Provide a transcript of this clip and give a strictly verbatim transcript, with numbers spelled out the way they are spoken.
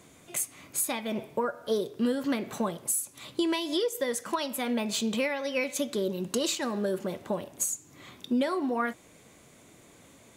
seven, or eight movement points. You may use those coins I mentioned earlier to gain additional movement points. No more